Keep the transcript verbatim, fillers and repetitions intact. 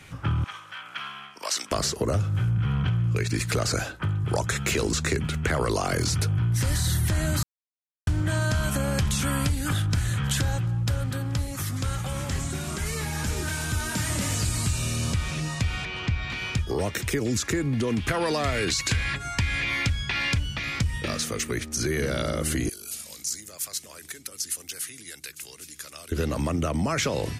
Was ein Bass, oder? Richtig klasse. Rock Kills Kid, Paralyzed. Rock Kills Kid und Paralyzed. Das verspricht sehr viel. Und sie war fast noch ein Kind, als sie von Jeff Healey entdeckt wurde, die Kanadierin Amanda Marshall.